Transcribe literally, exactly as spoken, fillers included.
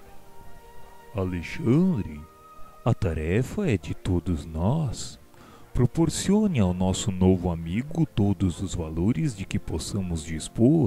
Alexandre, a tarefa é de todos nós. Proporcione ao nosso novo amigo todos os valores de que possamos dispor.